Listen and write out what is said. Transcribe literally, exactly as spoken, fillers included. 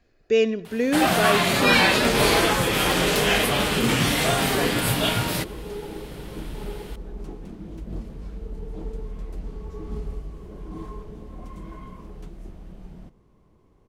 Been blue by